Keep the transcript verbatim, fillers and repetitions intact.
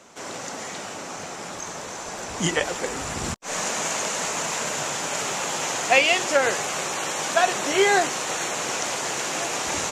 Yeah, baby. Hey, intern, is that a deer?